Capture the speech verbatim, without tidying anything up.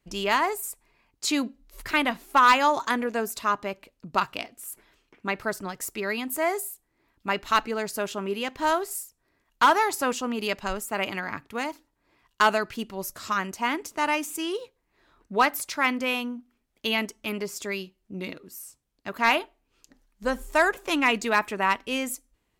ideas to kind of file under those topic buckets. My personal experiences, my popular social media posts, other social media posts that I interact with, other people's content that I see, what's trending, and industry news. Okay? The third thing I do after that is